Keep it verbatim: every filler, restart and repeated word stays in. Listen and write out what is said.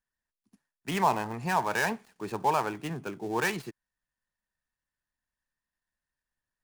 Viimane on hea variant, kui sa pole veel kindel, kuhu reisid.